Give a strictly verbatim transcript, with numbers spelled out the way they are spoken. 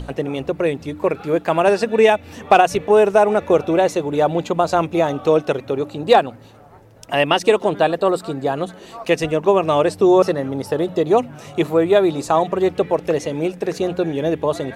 mantenimiento preventivo y correctivo de cámaras de seguridad para así poder dar una cobertura de seguridad mucho más amplia en todo el territorio quindiano. Además, quiero contarle a todos los quindianos que el señor gobernador estuvo en el Ministerio del Interior y fue viabilizado un proyecto por trece mil trescientos millones de pesos en